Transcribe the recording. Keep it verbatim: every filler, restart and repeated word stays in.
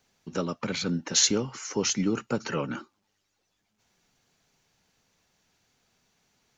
de la presentació fos llur patrona.